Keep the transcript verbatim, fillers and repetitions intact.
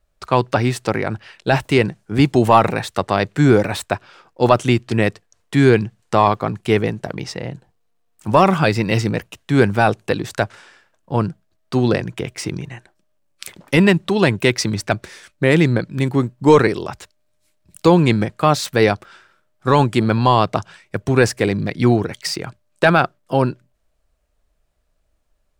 kautta historian lähtien vipuvarresta tai pyörästä ovat liittyneet työn taakan keventämiseen. Varhaisin esimerkki työn välttelystä on tulen keksiminen. Ennen tulen keksimistä me elimme niin kuin gorillat. Tongimme kasveja, ronkimme maata ja pureskelimme juureksia. Tämä on